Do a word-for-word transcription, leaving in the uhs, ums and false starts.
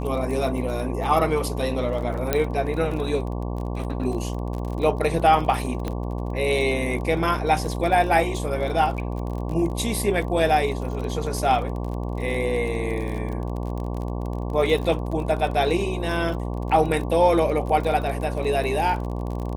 No, la dio Danilo. Ahora mismo se está yendo la vaca. Danilo, Danilo no dio luz. Los precios estaban bajitos. Eh, ¿Qué más? Las escuelas la hizo, de verdad. Muchísima escuela hizo, eso, eso se sabe. Eh, proyecto Punta Catalina. Aumentó los lo cuartos de la tarjeta de solidaridad.